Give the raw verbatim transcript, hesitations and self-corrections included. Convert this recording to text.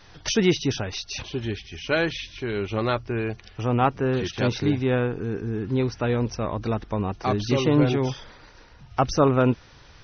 trzydzieści sześć. trzydzieści sześć, żonaty. Żonaty, dzieciaty. Szczęśliwie, nieustająco od lat ponad dziesięciu. Absolwent